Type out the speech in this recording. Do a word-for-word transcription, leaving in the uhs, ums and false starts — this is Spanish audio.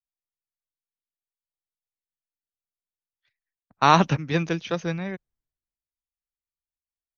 Ah, también del Schwarzenegger.